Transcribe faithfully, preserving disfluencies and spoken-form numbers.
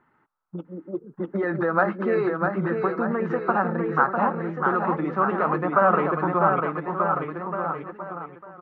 Y, y, y el tema es que, y el tema es que después tú me dices para rematar que lo que utiliza únicamente para reírte con tus amigos.